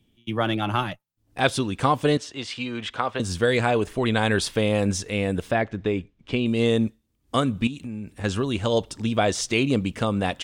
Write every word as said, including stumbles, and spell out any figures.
running on high. Absolutely. Confidence is huge. Confidence is very high with 49ers fans, and the fact that they came in unbeaten has really helped Levi's Stadium become that